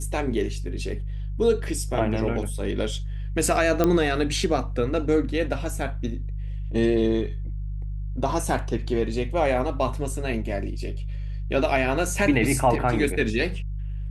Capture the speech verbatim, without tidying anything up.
sistem geliştirecek. Bu da kısmen bir Aynen robot öyle. sayılır. Mesela adamın ayağına bir şey battığında bölgeye daha sert bir e, daha sert tepki verecek ve ayağına batmasını engelleyecek. Ya da ayağına Bir sert nevi bir kalkan tepki gibi. gösterecek.